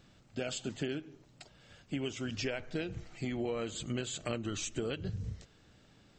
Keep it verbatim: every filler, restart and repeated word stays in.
destitute. He was rejected. He was misunderstood.